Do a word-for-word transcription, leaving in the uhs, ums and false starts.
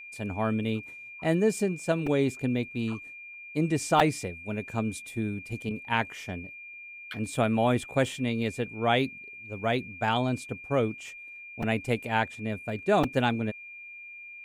and harmony. And this in some ways can make me indecisive when it comes to taking action. And so I'm always questioning, is it right, the right balanced approach when I take action? If I don't, then I'm going to